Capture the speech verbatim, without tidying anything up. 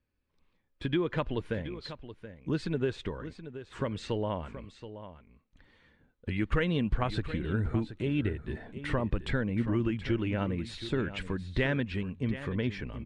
to do a couple of things. To do a couple of things. Listen to this story. Listen to this story. From Salon. From Salon. A Ukrainian prosecutor, Ukrainian prosecutor who aided, who aided Trump attorney Trump Rudy Giuliani's search for damaging information on